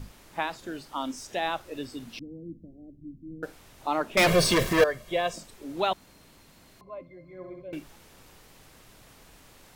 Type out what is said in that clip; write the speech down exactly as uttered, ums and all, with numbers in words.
pastors on staff. It is a joy to have you here on our campus. If you're a guest, welcome. I'm glad you're here. We've been